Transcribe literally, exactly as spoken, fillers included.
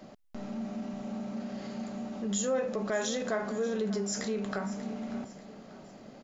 джой покажи как выглядит скрипка